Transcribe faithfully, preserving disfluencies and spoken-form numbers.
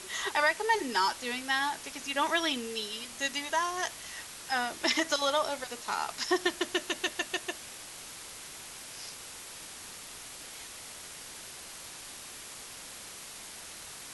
I recommend not doing that because you don't really need to do that. Um, it's a little over the top.